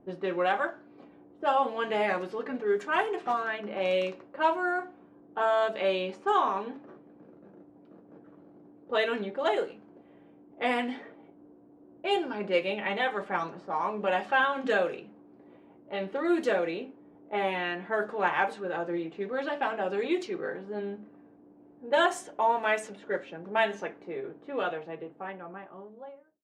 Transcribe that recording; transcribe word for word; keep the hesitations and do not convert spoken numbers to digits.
just did whatever. So one day I was looking through trying to find a cover of a song played on ukulele. And in my digging, I never found the song, but I found Dodie. And through Dodie and her collabs with other YouTubers, I found other YouTubers. And thus all my subscriptions, minus like two, two others I did find on my own later.